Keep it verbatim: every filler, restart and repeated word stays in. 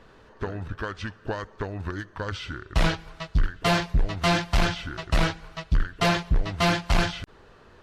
Então fica de quatro, vem com a xereca.